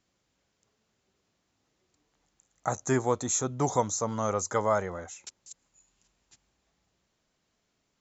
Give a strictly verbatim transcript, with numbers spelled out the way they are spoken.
а ты вот еще духом со мной разговариваешь